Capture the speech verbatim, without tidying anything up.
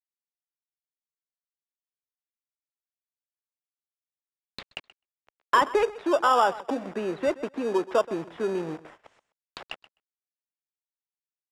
I take two hours cook beans wey pikin go chop in two minutes.